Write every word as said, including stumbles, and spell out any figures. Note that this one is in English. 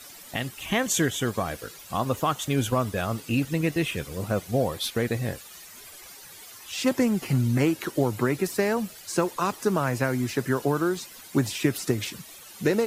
and cancer survivor. On the Fox News Rundown Evening Edition, we'll have more straight ahead. Shipping can make or break a sale, so optimize how you ship your orders with ShipStation. They make